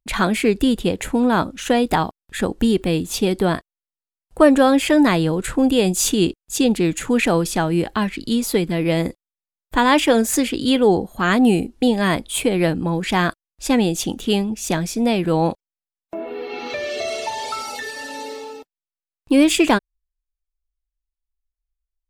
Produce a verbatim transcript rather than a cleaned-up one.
尝试地铁冲浪摔倒，手臂被切断。罐装生奶油充电器禁止出售小于二十一岁的人。法拉盛四十一路华女命案确认谋杀。下面请听详细内容。纽约市长